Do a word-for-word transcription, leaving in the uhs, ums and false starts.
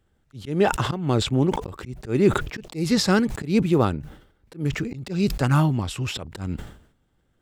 ییمہِ اہم مضمونُک ٲخری تٲریخ چُھ تیزی سان قریب یوان ، تہٕ مےٚ چُھ انتہٲیی تناو محسوس سپدان ۔